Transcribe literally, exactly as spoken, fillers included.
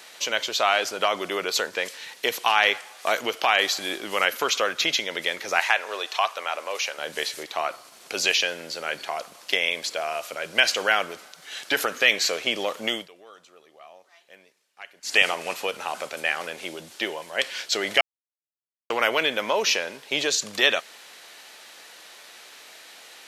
exercise, and the dog would do it a certain thing. If I, I with Pi, I used to do, when I first started teaching him again, because I hadn't really taught them out of motion. I'd basically taught positions, and I'd taught game stuff, and I'd messed around with different things, so he le- knew the words really well, and I could stand on one foot and hop up and down, and he would do them, right? So he got. So when I went into motion, he just did them.